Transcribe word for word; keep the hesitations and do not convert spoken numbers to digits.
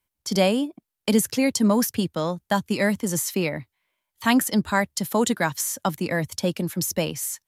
Today, it is clear to most people that the Earth is a sphere, thanks in part to photographs of the Earth taken from space.